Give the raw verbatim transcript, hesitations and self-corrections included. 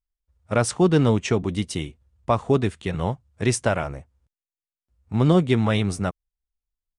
Расходы на учебу детей, походы в кино, рестораны. Многим моим знакомым